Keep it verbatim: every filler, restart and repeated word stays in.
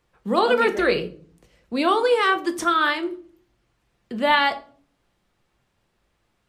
Rule okay, number great. three. We only have the time that